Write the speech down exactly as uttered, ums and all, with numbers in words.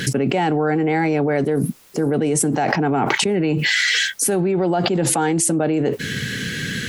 But again, we're in an area where there, there really isn't that kind of opportunity. So we were lucky to find somebody that